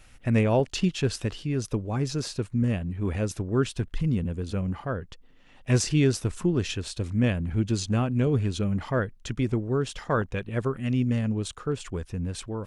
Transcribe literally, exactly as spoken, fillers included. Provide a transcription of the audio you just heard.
and they all teach us that he is the wisest of men who has the worst opinion of his own heart, as he is the foolishest of men who does not know his own heart to be the worst heart that ever any man was cursed with in this world.